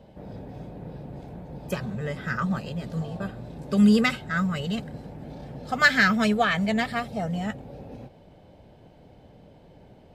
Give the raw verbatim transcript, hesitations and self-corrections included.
แจ่มเลยหาหอยเนี่ยตรงนี้ปะตรงนี้ไหมหาหอยเนี่ยเขามาหาหอยหวานกันนะคะแถวเนี้ย